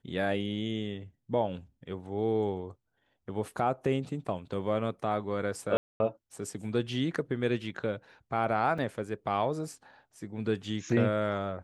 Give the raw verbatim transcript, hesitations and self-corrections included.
E aí, bom, eu vou eu vou ficar atento então. Então eu vou anotar agora essa essa segunda dica. Primeira dica, parar, né, fazer pausas. Segunda dica, Sim.